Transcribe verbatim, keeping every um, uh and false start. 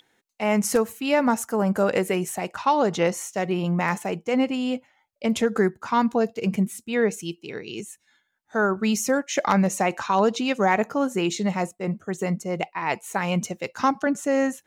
And Sofia Moskalenko is a psychologist studying mass identity, intergroup conflict, and conspiracy theories. Her research on the psychology of radicalization has been presented at scientific conferences,